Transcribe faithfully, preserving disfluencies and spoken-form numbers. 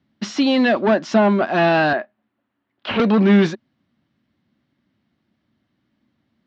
seen what some uh, cable news